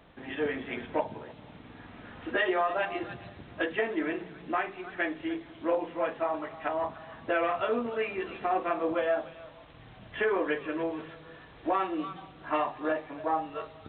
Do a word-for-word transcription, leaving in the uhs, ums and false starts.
if you're doing things properly. So there you are, that is a genuine nineteen twenty Rolls-Royce armoured car. There are only, as far as I'm aware, two originals, one half wreck and one that